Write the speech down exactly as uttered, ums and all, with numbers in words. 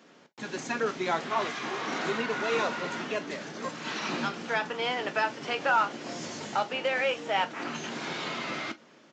to the center of the arcology. We'll need a way out once we get there. I'm strapping in and about to take off. I'll be there ASAP.